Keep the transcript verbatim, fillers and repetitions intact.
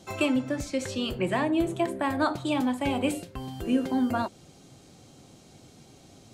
県水戸市出身ウェザーニュースキャスターの檜谷正也です。冬本番